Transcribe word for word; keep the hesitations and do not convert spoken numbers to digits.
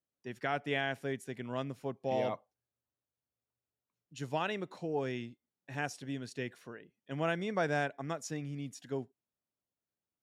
They've got the athletes. They can run the football. Yep. Giovanni McCoy has to be mistake-free. And what I mean by that, I'm not saying he needs to go